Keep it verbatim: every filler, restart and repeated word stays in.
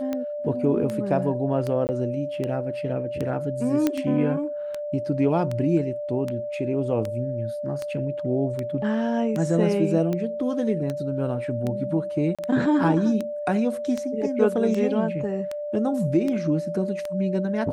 Porque eu, eu ficava algumas horas ali, tirava, tirava, tirava, desistia Uhum. e tudo. E eu abri ele todo, tirei os ovinhos. Nossa, tinha muito ovo e tudo. Ai, Mas elas sei. fizeram de tudo ali dentro do meu notebook, porque aí, aí eu fiquei sem entender. Eu falei, Reproduziram gente, até. eu não vejo esse tanto de formiga na minha